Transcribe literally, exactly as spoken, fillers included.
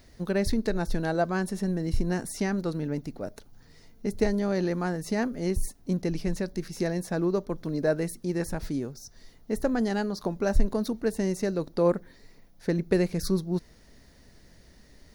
Congreso Internacional Avances en Medicina SIAM dos mil veinticuatro. Este año el lema del SIAM es Inteligencia Artificial en Salud, Oportunidades y Desafíos. Esta mañana nos complacen con su presencia el doctor Felipe de Jesús Bustos.